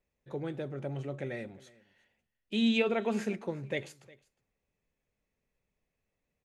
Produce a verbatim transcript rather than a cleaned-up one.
cómo interpretamos lo que leemos. Y otra cosa es el contexto.